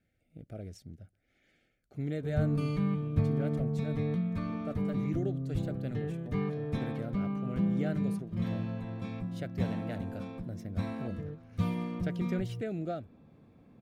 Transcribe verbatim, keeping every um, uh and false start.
바라겠습니다. 국민에 대한 진정한 정치는 따뜻한 위로로부터 시작되는 것이고 그들에 대한 아픔을 이해하는 것으로부터 시작되어야 되는 게 아닌가 하는 생각을 해봅니다. 자, 김태훈의 시대음감